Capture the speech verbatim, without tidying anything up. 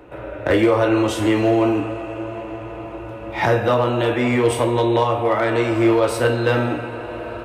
أيها المسلمون، حذر النبي صلى الله عليه وسلم